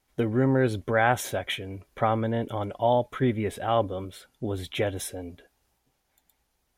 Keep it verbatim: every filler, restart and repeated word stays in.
The Rumours brass section, prominent on all previous albums, was jettisoned.